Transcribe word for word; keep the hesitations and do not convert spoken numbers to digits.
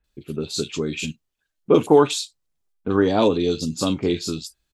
for this situation. But of course, the reality is in some cases,